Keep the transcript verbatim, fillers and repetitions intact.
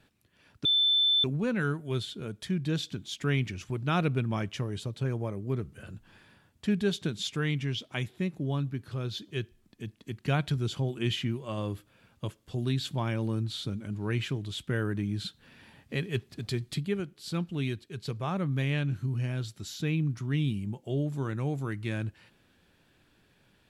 The winner was uh, Two Distant Strangers. Would not have been my choice. I'll tell you what it would have been. Two Distant Strangers, I think, won because it it, it got to this whole issue of of police violence and, and racial disparities. And it, to, to give it simply, it, it's about a man who has the same dream over and over again.